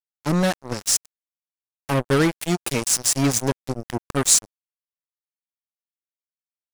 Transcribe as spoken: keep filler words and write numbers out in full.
On that list are very few cases he has looked into personally.